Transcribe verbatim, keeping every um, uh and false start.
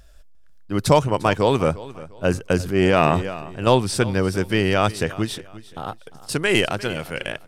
they were talking about Michael Oliver as as V A R, and all of a sudden there was a V A R check, which uh, to me, I don't know if it,